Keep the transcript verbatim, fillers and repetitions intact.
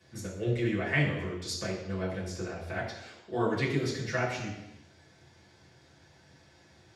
that won't give you a hangover despite no evidence to that effect, or a ridiculous contraption